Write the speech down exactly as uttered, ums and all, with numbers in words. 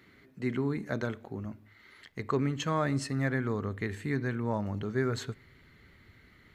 di lui ad alcuno, e cominciò a insegnare loro che il Figlio dell'uomo doveva soffrire